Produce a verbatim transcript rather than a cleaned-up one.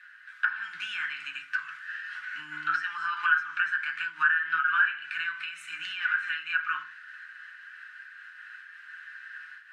Hay un día del director. Nos hemos dado con la sorpresa que acá en Huaral no lo hay y creo que ese día va a ser el día pro...